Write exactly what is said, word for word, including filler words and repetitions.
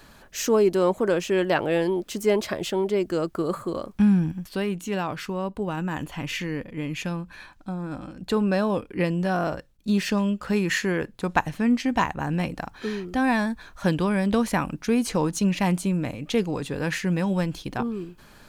说一顿，或者是两个人之间产生这个隔阂。嗯，所以季老说不完满才是人生，嗯，就没有人的一生可以是就百分之百完美的。嗯，当然很多人都想追求尽善尽美，这个我觉得是没有问题的。嗯，